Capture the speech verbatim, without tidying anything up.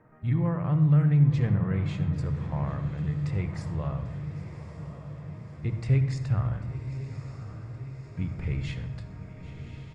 You are unlearning generations of harm, and it takes love. It takes time. Be patient.